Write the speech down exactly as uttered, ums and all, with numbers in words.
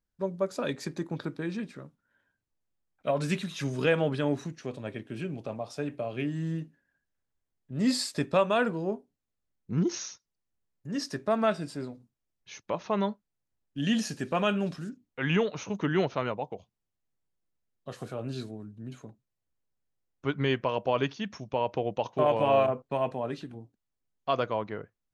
tant que ça, excepté contre le P S G, tu vois. Alors, des équipes qui jouent vraiment bien au foot, tu vois, t'en as quelques-unes. Bon, t'as Marseille, Paris. Nice, c'était pas mal, gros. Nice? Nice, c'était pas mal cette saison. Je suis pas fan, hein. Lille, c'était pas mal non plus. Lyon, je trouve que Lyon a fait un meilleur parcours. Ah, je préfère Nice, gros, mille fois. Peut- Mais par rapport à l'équipe ou par rapport au parcours Par rapport euh, à, par rapport à l'équipe, gros. Ah d'accord, ok, ouais.